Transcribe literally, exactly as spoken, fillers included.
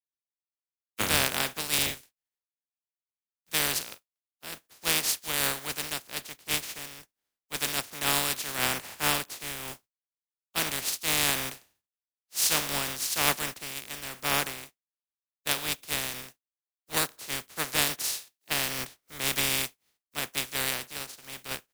that I believe there's a place where, with enough education, with enough knowledge around how to understand someone's sovereignty in their body, that we can work to prevent, and maybe might be very idealist of me, but